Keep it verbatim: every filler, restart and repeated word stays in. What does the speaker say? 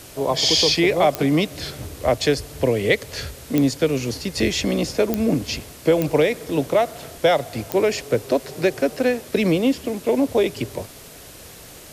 A și a primit acest proiect Ministerul Justiției și Ministerul Muncii, pe un proiect lucrat pe articolă și pe tot de către prim-ministru împreună cu o echipă.